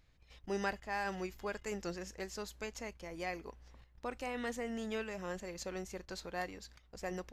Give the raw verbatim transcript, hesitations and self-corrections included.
muy marcada, muy fuerte, entonces él sospecha de que hay algo, porque además el niño lo dejaban salir solo en ciertos horarios, o sea, él no